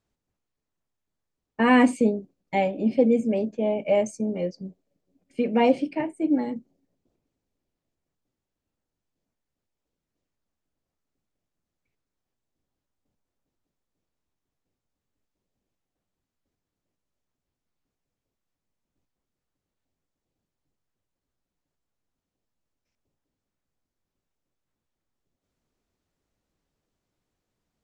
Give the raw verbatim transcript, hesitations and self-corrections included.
Ah, sim. É, infelizmente é, é assim mesmo. Fi- Vai ficar assim, né?